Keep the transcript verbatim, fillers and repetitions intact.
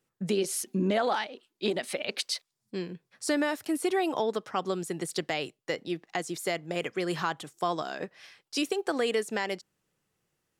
this melee, in effect. Mm. So, Murph, considering all the problems in this debate that, you've, as you've said, made it really hard to follow, do you think the leaders managed